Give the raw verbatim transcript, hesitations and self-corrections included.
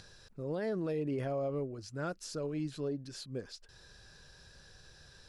The landlady, however, was not so easily dismissed.